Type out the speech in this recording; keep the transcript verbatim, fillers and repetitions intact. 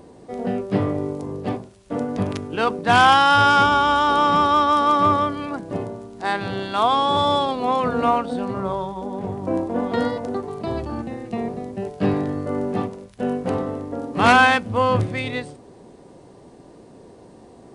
Look down and long, oh, lonesome road. My poor feet is